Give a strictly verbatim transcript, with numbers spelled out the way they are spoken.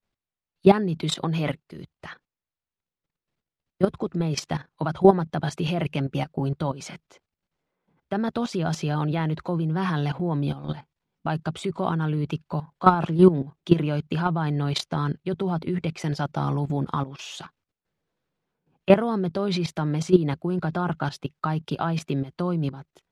Jännitys on herkkyyttä. Jotkut meistä ovat huomattavasti herkempiä kuin toiset. Tämä tosiasia on jäänyt kovin vähälle huomiolle, vaikka psykoanalyytikko Carl Jung kirjoitti havainnoistaan jo tuhatyhdeksänsataaluvun alussa. Eroamme toisistamme siinä, kuinka tarkasti kaikki aistimme toimivat